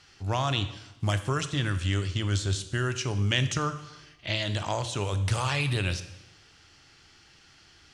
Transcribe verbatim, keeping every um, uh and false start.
Ronnie, my first interview, he was a spiritual mentor and also a guide and a